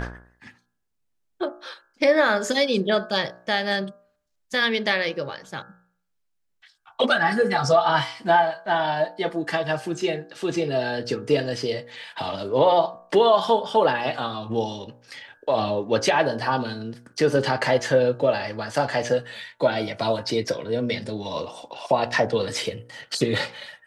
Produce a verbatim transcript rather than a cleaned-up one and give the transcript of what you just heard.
天哪！所以你就待待那在那边待了一个晚上。我本来是想说，哎，那那要不看看附近附近的酒店那些好了。不过不过后后来啊、呃我我我家人他们就是他开车过来，晚上开车过来也把我接走了，就免得我花太多的钱去